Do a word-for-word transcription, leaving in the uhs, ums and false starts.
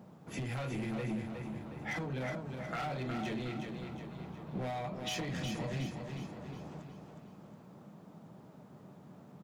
في هذه الليلة حول عالم جليل وشيخ فضيل